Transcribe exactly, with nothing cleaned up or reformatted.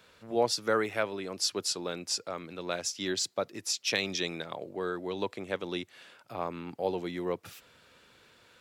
was very heavily on Switzerland um, in the last years, but it's changing now. We're we're looking heavily um, all over Europe.